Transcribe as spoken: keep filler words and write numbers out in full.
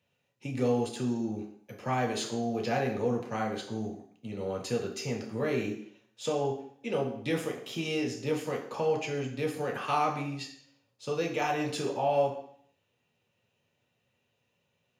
He goes to a private school, which I didn't go to private school, you know, until the tenth grade. So, you know, different kids, different cultures, different hobbies. So they got into all